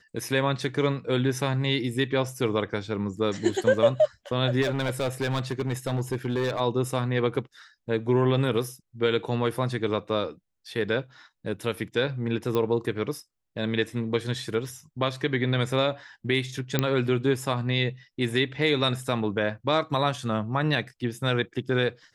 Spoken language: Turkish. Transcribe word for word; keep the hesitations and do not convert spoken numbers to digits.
E, Süleyman Çakır'ın öldüğü sahneyi izleyip yansıtıyoruz arkadaşlarımızla buluştuğumuz zaman. Sonra diğerinde mesela Süleyman Çakır'ın İstanbul Sefirliği aldığı sahneye bakıp e, gururlanıyoruz. Böyle konvoy falan çekiyoruz hatta şeyde e, trafikte. Millete zorbalık yapıyoruz. Yani milletin başını şişiririz. Başka bir günde mesela Beyiş Türkçen'i öldürdüğü sahneyi izleyip hey lan İstanbul be, bağırtma lan şunu, manyak gibisinden replikleri